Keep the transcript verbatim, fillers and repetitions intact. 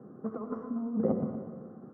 So smooth it.